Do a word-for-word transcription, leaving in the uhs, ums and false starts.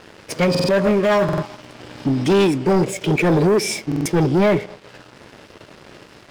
Ten seven go. These bolts can come loose. This one here.